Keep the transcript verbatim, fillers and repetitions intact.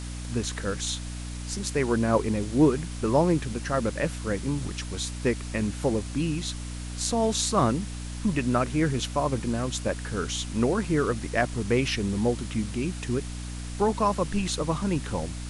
this curse. Since they were now in a wood belonging to the tribe of Ephraim, which was thick and full of bees, Saul's son, who did not hear his father denounce that curse, nor hear of the approbation the multitude gave to it, broke off a piece of a honeycomb